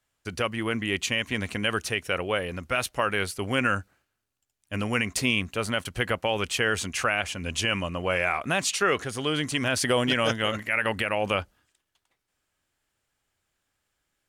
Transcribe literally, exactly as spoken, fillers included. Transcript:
the W N B A champion. They can never take that away. And the best part is the winner and the winning team doesn't have to pick up all the chairs and trash in the gym on the way out. And that's true because the losing team has to go and, you know, got to go get all the